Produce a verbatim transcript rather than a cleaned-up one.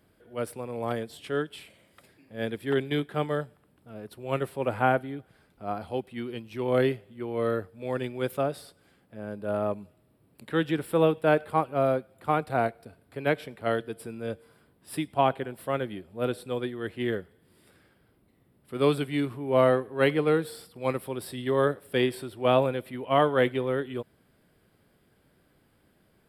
West London Alliance Church. And if you're a newcomer, uh, it's wonderful to have you. Uh, I hope you enjoy your morning with us, and um, encourage you to fill out that con- uh, contact connection card that's in the seat pocket in front of you. Let us know that you were here. For those of you who are regulars, it's wonderful to see your face as well, and if you are regular, you'll